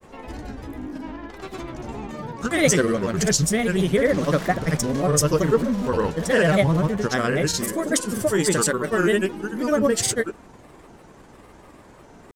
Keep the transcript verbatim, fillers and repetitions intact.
Greetings everyone, welcome to Insanity here, and welcome back to more Psychological World. Today I want to try to four questions before we start recording. We want to make sure